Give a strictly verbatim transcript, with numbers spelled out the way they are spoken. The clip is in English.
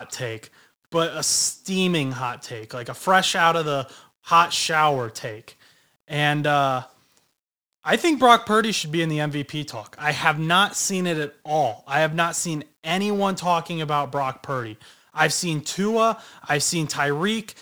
take, but a steaming hot take, like a fresh out of the hot shower take. And uh, I think Brock Purdy should be in the M V P talk. I have not seen it at all. I have not seen anyone talking about Brock Purdy. I've seen Tua, I've seen Tyreek,